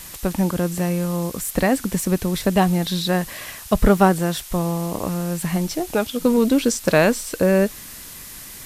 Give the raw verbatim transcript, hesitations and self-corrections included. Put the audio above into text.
pewnego rodzaju stres, gdy sobie to uświadamiasz, że oprowadzasz po zachęcie? Na początku był duży stres.